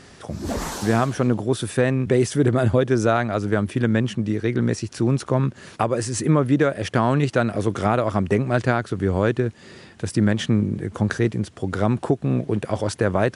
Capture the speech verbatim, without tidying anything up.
Wir haben schon eine große Fanbase, würde man heute sagen. Also wir haben viele Menschen, die regelmäßig zu uns kommen. Aber es ist immer wieder erstaunlich, dann, also gerade auch am Denkmaltag, so wie heute, dass die Menschen konkret ins Programm gucken und auch aus der weiteren